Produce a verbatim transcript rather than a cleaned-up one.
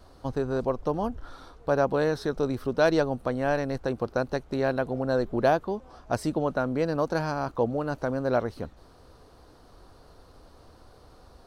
Desde Puerto Montt para poder, ¿cierto?, disfrutar y acompañar en esta importante actividad en la comuna de Curaco, así como también en otras comunas también de la región.